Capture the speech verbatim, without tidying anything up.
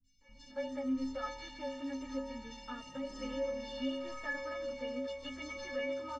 అబ్బాయి తనని టార్చర్ చేస్తున్నట్టు చెప్పింది. ఆ అబ్బాయి పేరు ఏం చేస్తాడో కూడా నాకు తెలియదు. ఇక్కడి నుంచి వెళ్ళక మాత్రం